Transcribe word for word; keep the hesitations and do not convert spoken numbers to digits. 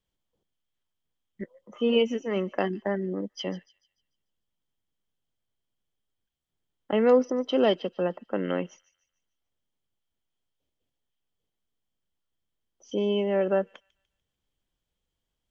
Sí, esos me encantan mucho. A mí me gusta mucho la de chocolate con nuez. Sí, de verdad.